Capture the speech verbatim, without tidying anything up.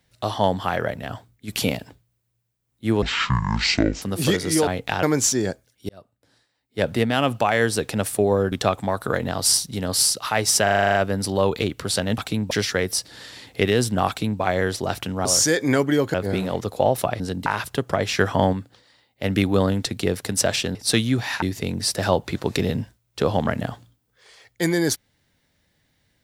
a home high right now. You can't. You will see yourself on the foot of the site. Come and see it. Yep. Yep. The amount of buyers that can afford, we talk market right now, you know, high sevens, low eight percent interest rates. It is knocking buyers left and right. Sit and nobody will come. Of yeah. being able to qualify and have to price your home and be willing to give concessions. So you have to do things to help people get into a home right now. And then as